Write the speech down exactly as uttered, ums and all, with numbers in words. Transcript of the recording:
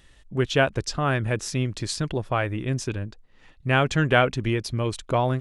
which at the time had seemed to simplify the incident, now turned out to be its most galling.